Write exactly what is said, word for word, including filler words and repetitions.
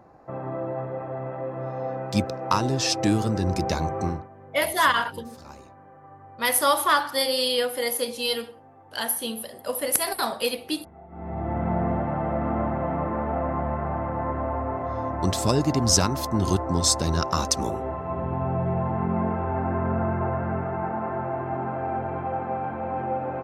Gib alle störenden Gedanken Exato. frei. Mas só o fato dele oferecer dinheiro, assim, oferecer não, ele pedir. Und folge dem sanften Rhythmus deiner Atmung.